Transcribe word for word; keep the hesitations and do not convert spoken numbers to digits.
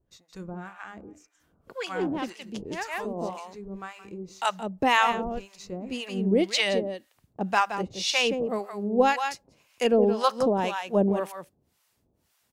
divine heights. We wow. have to be careful about being rigid about the shape or what it'll look like when we're